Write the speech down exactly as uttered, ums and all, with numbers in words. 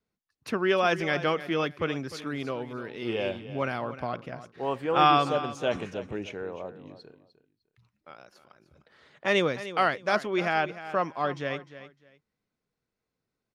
to realizing I don't feel like putting the screen over a yeah. one-hour podcast. Well, if you only um, do seven seconds, I'm pretty sure you're allowed to use it. Uh, that's fine. Anyways, Anyways, all right, that's what we had from R J.